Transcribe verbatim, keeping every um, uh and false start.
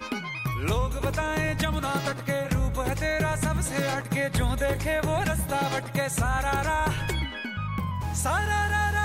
लोग बताएं जमुना तट के रूप है तेरा सबसे हटके, जो देखे वो रास्ता भटके। सारा राह सारा राह